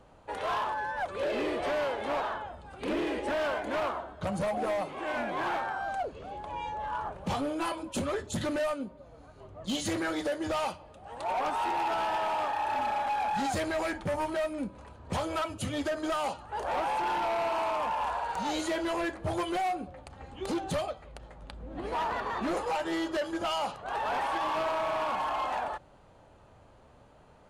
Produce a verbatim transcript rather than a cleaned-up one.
이재명! 감사합니다. 박남춘을 찍으면 이재명이 됩니다. 맞습니다. 이재명을 뽑으면 박남춘이 됩니다. 맞습니다. 이재명을 뽑으면 구천 윤활이 됩니다. 맞습니다.